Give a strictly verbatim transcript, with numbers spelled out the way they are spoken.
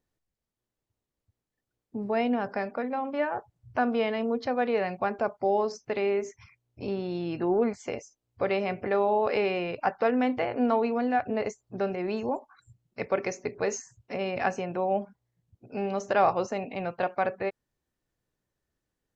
Bueno, acá en Colombia también hay mucha variedad en cuanto a postres y dulces. Por ejemplo, eh, actualmente no vivo en la, no es- donde vivo, eh, porque estoy pues eh, haciendo unos trabajos en, en otra parte